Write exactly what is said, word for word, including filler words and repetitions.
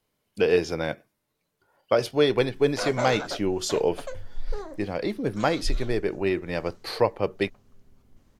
It is, isn't it? Like, it's weird when it, when it's your mates. You all sort of, you know, even with mates, it can be a bit weird when you have a proper big